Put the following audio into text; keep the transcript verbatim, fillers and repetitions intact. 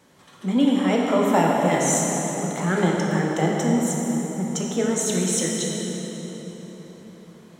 Many high-profile guests would comment on Denton's meticulous research.